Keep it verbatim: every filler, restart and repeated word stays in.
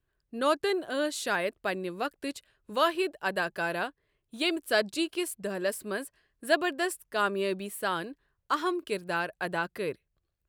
نوتن ٲس شاید پننہِ وقتٕچ وٲحد اداکارہ ییٚمۍ ژتجی کِس دٔہلس منٛز زبردست کامیٲبی سان اہم کردار ادا کٔرۍ۔